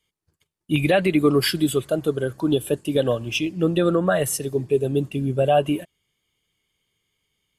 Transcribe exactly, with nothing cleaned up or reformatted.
I gradi riconosciuti soltanto per alcuni effetti canonici non devono mai essere completamente equiparati ai